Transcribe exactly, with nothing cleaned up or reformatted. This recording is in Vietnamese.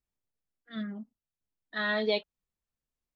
Ừ. À, vậy